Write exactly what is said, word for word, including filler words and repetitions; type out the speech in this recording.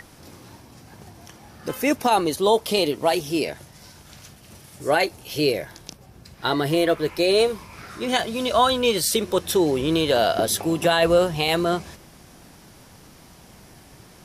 The field pump is located right here. Right here. I'm ahead of the game. You have you need all you need is a simple tool. You need a, a screwdriver, hammer.